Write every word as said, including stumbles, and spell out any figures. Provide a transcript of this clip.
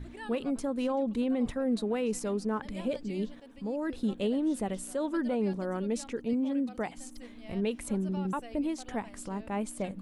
Wait until the old demon turns away so's not to hit me. Lord, he aims at a silver dangler on Mister Injun's breast, and makes him up in his tracks like I said.